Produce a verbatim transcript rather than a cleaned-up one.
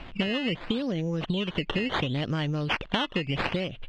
My only feeling was mortification at my most awkward mistake.